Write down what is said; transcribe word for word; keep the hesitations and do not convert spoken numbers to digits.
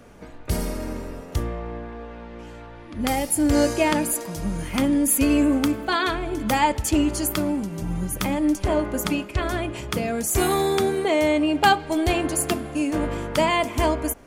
Let's look at our school and see who we find that teaches the rules and help us be kind. There are so many, but we'll name just a few that help us.